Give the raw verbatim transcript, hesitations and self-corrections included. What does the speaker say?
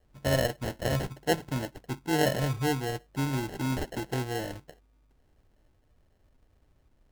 أرسم تفسير هذا الفيلم في كذا